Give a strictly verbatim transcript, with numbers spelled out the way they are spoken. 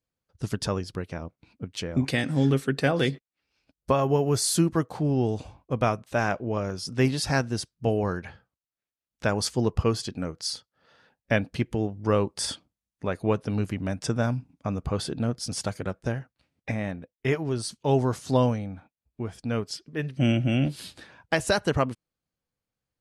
the Fratellis break out of jail. You can't hold a Fratelli. But what was super cool about that was they just had this board that was full of Post-it notes, and people wrote like what the movie meant to them on the Post-it notes and stuck it up there. And it was overflowing with notes. Mm-hmm. I sat there probably